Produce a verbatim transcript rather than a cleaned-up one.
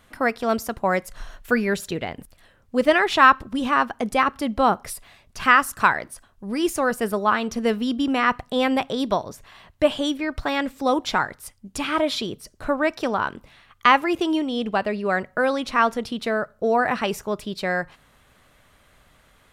curriculum supports for your students. Within our shop, we have adapted books, task cards, resources aligned to the V B MAP and the ABLES, behavior plan flowcharts, data sheets, curriculum, everything you need, whether you are an early childhood teacher or a high school teacher.